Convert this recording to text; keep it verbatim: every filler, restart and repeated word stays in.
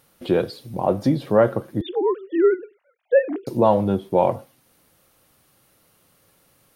Yes, but this record is loudness war.